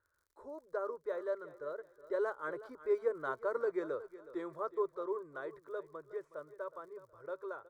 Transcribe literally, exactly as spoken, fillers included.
खूप दारू प्यायल्यानंतर त्याला आणखी पेय नाकारलं गेलं तेव्हा तो तरुण नाईट क्लब मध्ये संतापाने भडकला.